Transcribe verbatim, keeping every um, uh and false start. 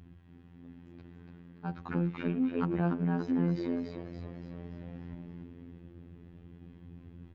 Открой фильм «Обратная связь».